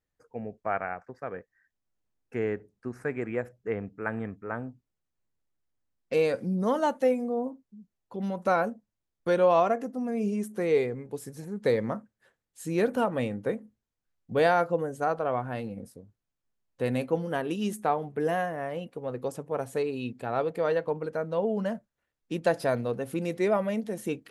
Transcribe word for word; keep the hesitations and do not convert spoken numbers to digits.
como para, tú sabes, que tú seguirías en plan en plan? Eh, no la tengo como tal, pero ahora que tú me dijiste, me pusiste ese tema, ciertamente voy a comenzar a trabajar en eso. Tener como una lista, un plan ahí, como de cosas por hacer y cada vez que vaya completando una y tachando. Definitivamente, si